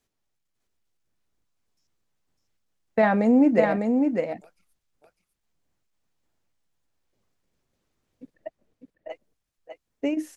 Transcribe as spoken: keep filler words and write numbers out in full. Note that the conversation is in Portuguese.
Tem a mínima ideia, a mínima ideia. Isso.